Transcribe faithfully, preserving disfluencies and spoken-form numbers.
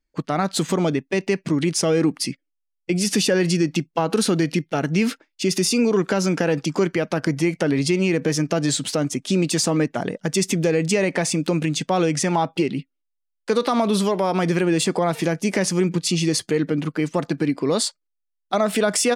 cutanat sub formă de pete, pruriți sau erupții. Există și alergii de tip patru sau de tip tardiv și este singurul caz în care anticorpii atacă direct alergenii reprezentați de substanțe chimice sau metale. Acest tip de alergie are ca simptom principal o eczemă a pielii. Că tot am adus vorba mai devreme de șocul anafilactic, hai să vorbim puțin și despre el pentru că e foarte periculos. Anafilaxia